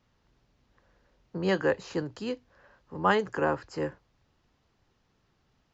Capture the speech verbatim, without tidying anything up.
мега щенки в майнкрафте